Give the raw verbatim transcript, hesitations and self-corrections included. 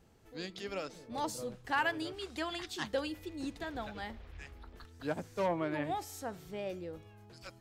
Vem aqui, braço. Nossa, o cara nem me deu lentidão infinita, não, né? Já toma, né? Nossa, velho.